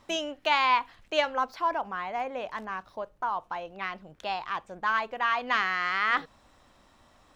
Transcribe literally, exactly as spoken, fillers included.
ติงแกเตรียมรับช่อดอกไม้ได้เลยอนาคตต่อไปงานของแกอาจจะได้ก็ได้นะ